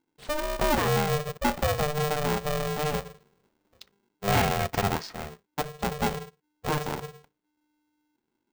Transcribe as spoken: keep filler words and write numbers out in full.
신고라는 카페 전문가가 있는데 네, 들어봤어요.